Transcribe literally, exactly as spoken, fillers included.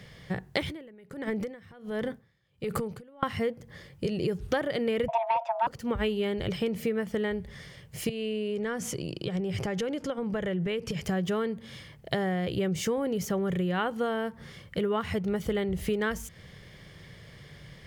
إحنا لما يكون عندنا حظر يكون كل واحد يضطر إنه يرد وقت معين. الحين في مثلا في ناس يعني يحتاجون يطلعون برا البيت، يحتاجون يمشون، يسوون رياضة. الواحد مثلا في ناس